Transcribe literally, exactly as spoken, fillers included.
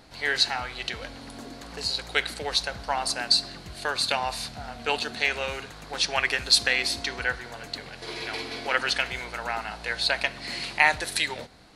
Here's how you do it. This is a quick four-step process. First off, uh, build your payload. Once you want to get into space, do whatever you want to do it. You know, whatever's going to be moving around out there. Second, add the fuel.